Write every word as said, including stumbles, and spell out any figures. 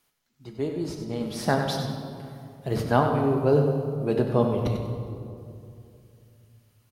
The baby is named Samson and is now viewable, weather permitting.